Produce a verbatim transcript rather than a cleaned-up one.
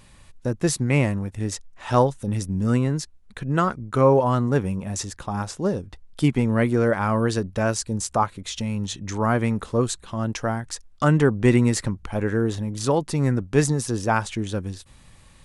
that this man with his health and his millions could not go on living as his class lived, keeping regular hours at desk and stock exchange, driving close contracts, underbidding his competitors, and exulting in the business disasters of his